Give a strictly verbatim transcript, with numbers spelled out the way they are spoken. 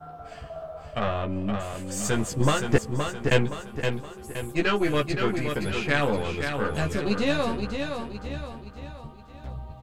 Um, um, since Monday, Monday, and, and, and you know we love to you know, go deep in the shallow on this program. That's what we do. We do. We do. We do.